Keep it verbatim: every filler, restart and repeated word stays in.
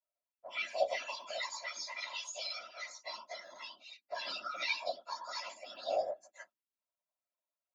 Básicamente las personas tienen un aspecto muy, por igual y poco definido.